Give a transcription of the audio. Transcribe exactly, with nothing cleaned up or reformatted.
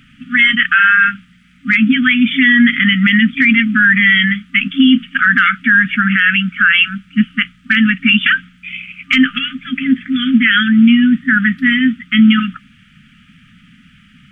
rid of regulation and administrative burden that keeps our doctors from having time to spend with patients, and also can slow down new services and new